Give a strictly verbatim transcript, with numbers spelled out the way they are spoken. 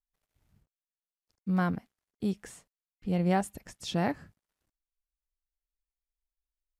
mamy x pierwiastek z trzech